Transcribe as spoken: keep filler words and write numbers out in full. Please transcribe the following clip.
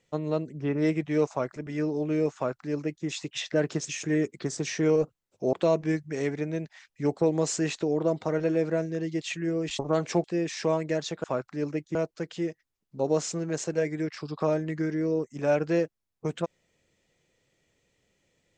Lan geriye gidiyor. Farklı bir yıl oluyor. Farklı yıldaki işte kişiler kesişiyor, kesişiyor. Orada büyük bir evrenin yok olması, işte oradan paralel evrenlere geçiliyor. İşte oradan çok da şu an gerçek farklı yıldaki hayattaki babasını mesela gidiyor çocuk halini görüyor. İleride kötü